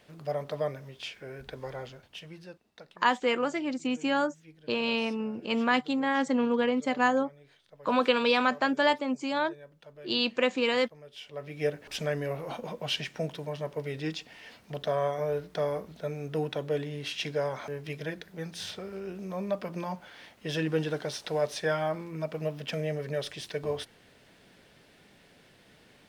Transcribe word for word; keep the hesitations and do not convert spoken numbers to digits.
gwarantowane mieć e, te baraże. Czy widzę takie Hacer los ejercicios en, en máquinas, en un lugar encerrado, como que no me llama tanto la atención y prefiero de... To mecz Lavigier przynajmniej o, o, o sześć punktów można powiedzieć, bo ta, ta, ten dół tabeli ściga Wigry, tak więc no, na pewno, jeżeli będzie taka sytuacja, na pewno wyciągniemy wnioski z tego.